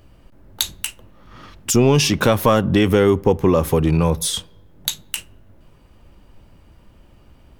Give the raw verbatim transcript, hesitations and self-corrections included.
Tuwon shinkafa dey very popular for the north.